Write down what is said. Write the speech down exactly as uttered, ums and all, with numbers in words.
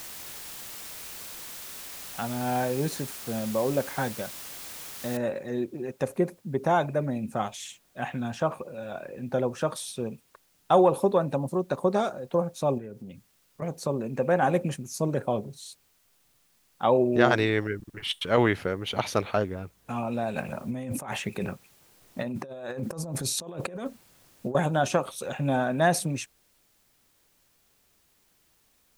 انا يوسف بقول لك حاجه. آه، التفكير بتاعك ده ما ينفعش. احنا شخص، آه، انت لو شخص، اول خطوه انت المفروض تاخدها تروح تصلي يا ابني. تروح تصلي، انت باين عليك مش بتصلي خالص. او يعني م- مش قوي، فمش احسن حاجة يعني. اه لا لا لا، ما ينفعش كده. انت انتظم في الصلاه كده. واحنا شخص، احنا ناس مش